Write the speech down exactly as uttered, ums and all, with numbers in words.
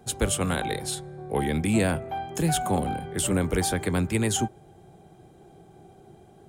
personales. Hoy en día, Trescon es una empresa que mantiene su